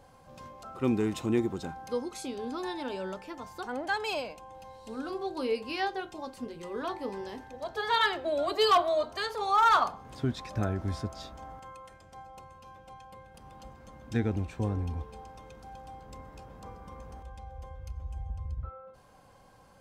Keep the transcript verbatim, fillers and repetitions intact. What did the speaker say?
그럼 내일 저녁에 보자. 너 혹시 윤성현이랑 연락해봤어? 강담이! 얼른 보고 얘기해야 될 것 같은데 연락이 없네. 너 같은 사람이 뭐 어디가 뭐 어때서? 솔직히 다 알고 있었지. 내가 너 좋아하는 거.